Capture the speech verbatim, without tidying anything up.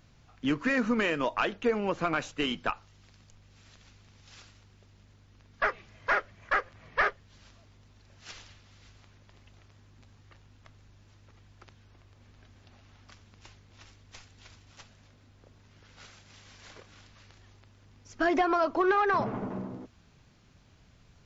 行方不明の愛犬を探していた。スパイダーマンがこんな穴を。